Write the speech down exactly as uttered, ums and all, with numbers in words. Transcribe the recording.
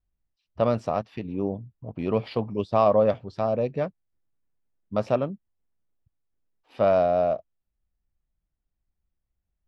ثمان ساعات في اليوم وبيروح شغله ساعة رايح وساعة راجع مثلا. ف